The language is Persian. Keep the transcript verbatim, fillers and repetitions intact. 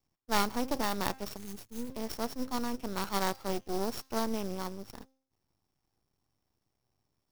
و آنهایی که در مدرسه هستند احساس می‌کنند که مهارت‌های درست را نمی‌آموزند.